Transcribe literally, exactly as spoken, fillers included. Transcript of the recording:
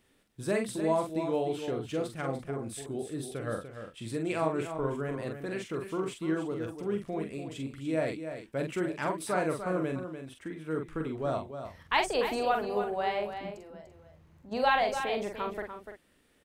Zeng's lofty goals show just how important school is to her. She's in the honors program and finished her first year with a three point eight G P A. Venturing outside of Herman has treated her pretty well. I say if you want to move away, do it. You got to expand your comfort.